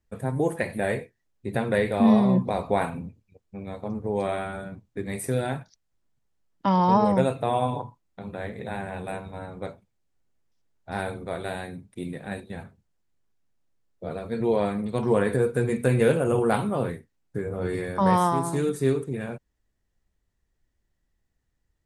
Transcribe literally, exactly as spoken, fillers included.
một tháp bút cạnh đấy, thì trong đấy có Ừ. bảo quản con rùa từ ngày xưa á, con rùa rất Ồ. là to. Trong đấy là làm à, vật, à, gọi là kỷ niệm, à, nhỉ? Gọi là cái rùa, những con rùa đấy tôi, tôi, tôi nhớ là lâu lắm rồi, từ hồi Ờ. bé xíu xíu xíu thì nó